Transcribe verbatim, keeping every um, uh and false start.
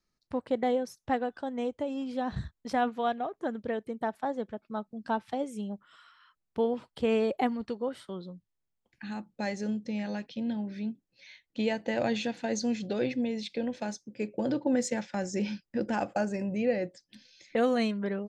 Porque daí eu pego a caneta e já, já vou anotando para eu tentar fazer, para tomar com um cafezinho, porque é muito gostoso. Rapaz, eu não tenho ela aqui não, vi. Que até eu acho que já faz uns dois meses que eu não faço, porque quando eu comecei a fazer, eu tava fazendo direto. Eu lembro.